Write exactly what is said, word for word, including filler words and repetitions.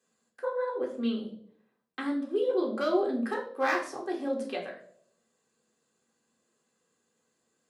Come out with me, and we will go and cut grass on the hill together.